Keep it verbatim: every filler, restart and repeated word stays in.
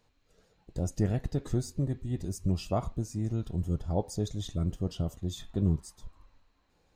Das direkte Küstengebiet ist nur schwach besiedelt und wird hauptsächlich landwirtschaftlich genutzt.